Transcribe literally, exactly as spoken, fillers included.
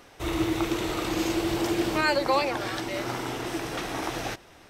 Ah, they're going around it.